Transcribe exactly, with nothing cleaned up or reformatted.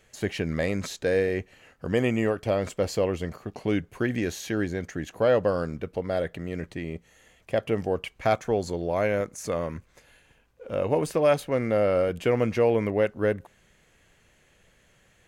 fiction mainstay. Her many New York Times bestsellers include previous series entries, Cryoburn, Diplomatic Immunity, Captain Vorpatrol's Alliance. Um, uh, what was the last one? Uh, Gentleman Joel and the Wet Red.